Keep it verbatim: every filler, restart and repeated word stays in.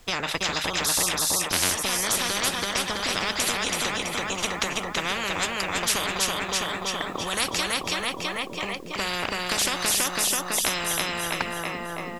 على فكره على فكره على فكره الناس تمام ما شاء الله ما شاء الله ولكن ولكن ولكن كشخص